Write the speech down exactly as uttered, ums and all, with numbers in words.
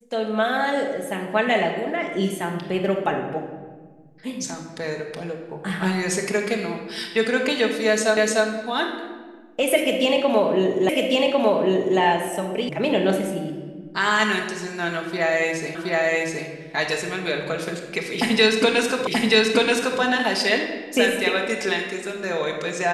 estoy mal, San Juan La Laguna y San Pedro Palopó. San Pedro Palopo. Ay, Ajá. ese creo que no. Yo creo que yo fui a San, a San Juan. Es el que tiene como, la, que tiene como la sombrilla. Camino, no sé si. Ah, no, entonces no, no fui a ese, fui a ese. Ah, ya se me olvidó cuál fue el que fui. Yo desconozco, yo desconozco Panajachel, Sí, Santiago sí. Atitlán, que es donde voy, pues ya